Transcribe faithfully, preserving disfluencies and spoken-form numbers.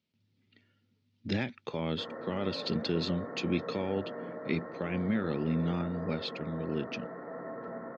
That caused Protestantism to be called a primarily non-Western religion.